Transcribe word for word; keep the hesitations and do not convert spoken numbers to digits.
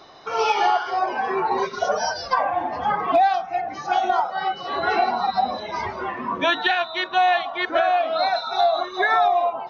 Good job, keep playing, keep playing.